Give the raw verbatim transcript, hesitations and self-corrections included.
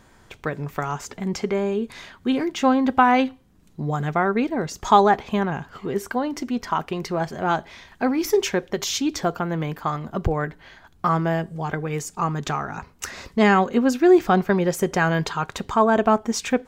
to Britton Frost, and today we are joined by one of our readers, Paulette Hanna, who is going to be talking to us about a recent trip that she took on the Mekong aboard Ama Waterways Amadara. Now, it was really fun for me to sit down and talk to Paulette about this trip